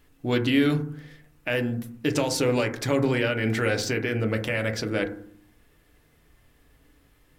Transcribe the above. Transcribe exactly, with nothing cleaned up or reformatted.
Would you? And it's also like totally uninterested in the mechanics of that.